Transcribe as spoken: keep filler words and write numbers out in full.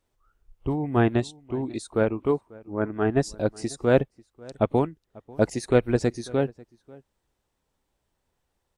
to minus two square root of one minus x square upon x square plus x square